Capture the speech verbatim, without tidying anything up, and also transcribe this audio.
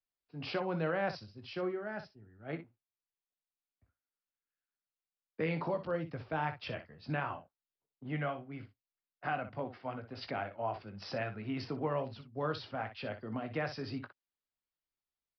than showing their asses. It's show your ass theory, right? They incorporate the fact checkers. Now, you know, we've had to poke fun at this guy often, sadly. He's the world's worst fact checker. My guess is he